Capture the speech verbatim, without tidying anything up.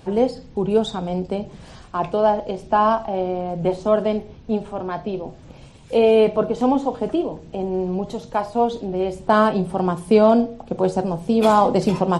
curiosamente, a todo este eh, desorden informativo. Eh, porque somos objetivo en muchos casos de esta información que puede ser nociva o desinformación